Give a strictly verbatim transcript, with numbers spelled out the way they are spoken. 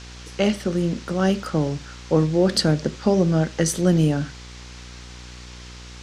Ethylene glycol or water, the polymer is linear.